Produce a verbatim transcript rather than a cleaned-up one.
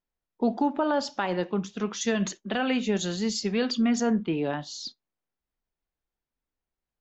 Ocupa l'espai de construccions religioses i civils més antigues.